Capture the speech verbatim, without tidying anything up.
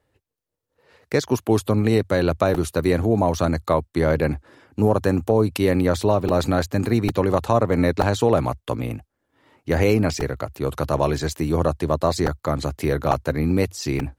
Keskuspuiston liepeillä päivystävien huumausainekauppiaiden, nuorten poikien ja slaavilaisnaisten rivit olivat harvenneet lähes olemattomiin, ja heinäsirkat, jotka tavallisesti johdattivat asiakkaansa Tiergartenin metsiin,